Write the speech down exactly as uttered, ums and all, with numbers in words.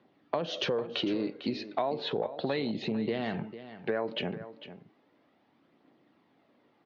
Oostkerke is also a place in Dam, Belgium.